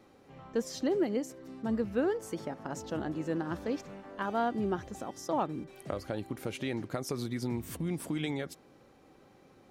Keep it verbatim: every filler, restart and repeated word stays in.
Das Schlimme ist, man gewöhnt sich ja fast schon an diese Nachricht, aber mir macht es auch Sorgen. Ja, das kann ich gut verstehen. Du kannst also diesen frühen Frühling jetzt